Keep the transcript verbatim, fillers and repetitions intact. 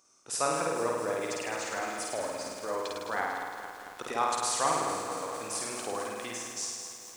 The son had a rope ready to cast round its horns and throw it to the ground, but the ox was stronger than the rope and soon tore it in pieces.